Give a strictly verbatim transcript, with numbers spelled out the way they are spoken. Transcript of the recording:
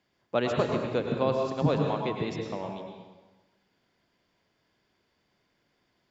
But it's quite difficult because Singapore is a market-based economy.